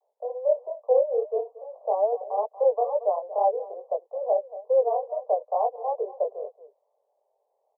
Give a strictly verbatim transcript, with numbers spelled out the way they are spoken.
इनमें से कोई एजेंसी शायद आपको वह जानकारी दे सकती है जो राज्य सरकार न दे सके।